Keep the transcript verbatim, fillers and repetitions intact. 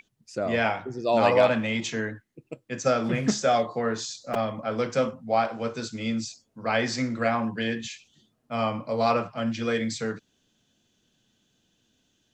So yeah, this is all not I got. A lot of nature. It's a link style course. Um, I looked up what, what this means. Rising ground ridge, um, a lot of undulating surface.